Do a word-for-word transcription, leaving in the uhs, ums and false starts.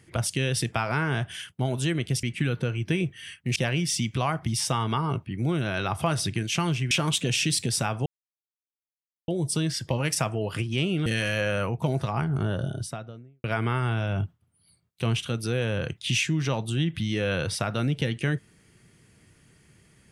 Parce que ses parents, euh, mon Dieu, mais qu'est-ce que vécu l'autorité? Une qui arrive, s'il pleure, puis il se sent mal. Puis moi, euh, l'affaire, c'est qu'une chance, j'ai chance que je sais ce que ça vaut. T'sais, c'est pas vrai que ça vaut rien. Euh, au contraire, euh, ça a donné vraiment, euh, comme je te disais, euh, qui je suis aujourd'hui, puis euh, ça a donné quelqu'un